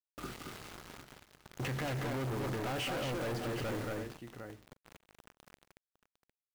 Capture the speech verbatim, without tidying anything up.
Какая погода в Алтайский край?